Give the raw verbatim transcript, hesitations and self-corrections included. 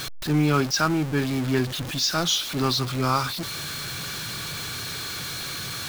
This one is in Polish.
Tymi ojcami byli wielki pisarz, filozof Joachim